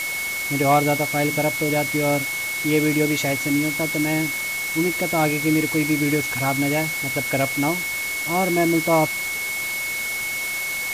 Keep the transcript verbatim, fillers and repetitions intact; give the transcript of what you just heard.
मेरी और ज़्यादा फाइल करप्ट हो जाती और ये वीडियो भी शायद से नहीं होता। तो मैं उम्मीद करता हूँ आगे की मेरी कोई भी वीडियोस ख़राब ना जाए, मतलब करप्ट ना हो। और मैं मिलता हूँ आप